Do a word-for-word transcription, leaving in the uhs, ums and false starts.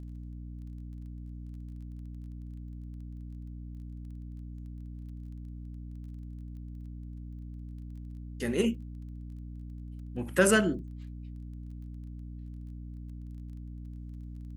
كان ايه؟ مبتذل.